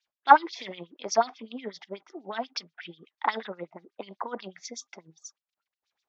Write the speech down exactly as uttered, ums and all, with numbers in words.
Blockchain is often used with white tree algorithm encoding systems.